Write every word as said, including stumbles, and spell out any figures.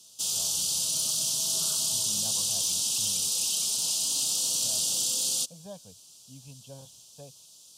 never having changed. Exactly. Exactly. You can just say,